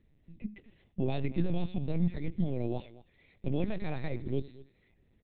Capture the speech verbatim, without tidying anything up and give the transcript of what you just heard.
وبعد كده بقى حضرنا حاجتنا وروحنا. طب اقول لك على حاجه، بص